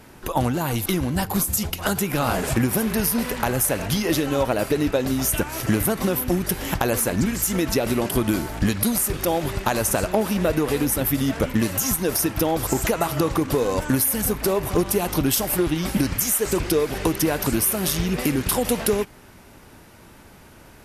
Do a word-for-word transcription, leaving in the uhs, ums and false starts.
En live et en acoustique intégrale. Le vingt-deux août à la salle Guy Agénor à la Plaine Palmiste. Le vingt-neuf août à la salle multimédia de l'Entre-deux. Le douze septembre à la salle Henri Madoré de Saint-Philippe. Le dix-neuf septembre au Cabardoc au Port. Le seize octobre au théâtre de Champfleury. Le dix-sept octobre au théâtre de Saint-Gilles. Et le trente octobre